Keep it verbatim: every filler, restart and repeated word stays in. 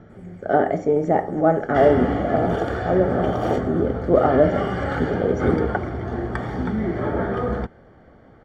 Uh, as in it's like one hour. Uh, how long was it? Two hours and fifty minutes.